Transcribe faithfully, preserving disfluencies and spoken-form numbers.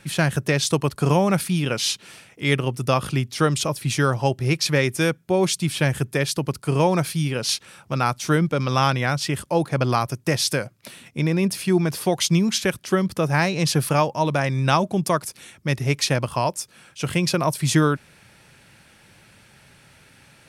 zijn getest op het coronavirus. Eerder op de dag liet Trumps adviseur Hope Hicks weten positief zijn getest op het coronavirus, waarna Trump en Melania zich ook hebben laten testen. In een interview met Fox News zegt Trump dat hij en zijn vrouw allebei nauw contact met Hicks hebben gehad. Zo ging zijn adviseur